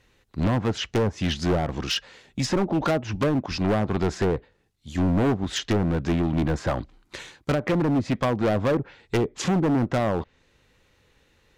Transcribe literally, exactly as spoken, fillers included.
novas espécies de árvores e serão colocados bancos no adro da Sé e um novo sistema de iluminação. Para a Câmara Municipal de Aveiro é fundamental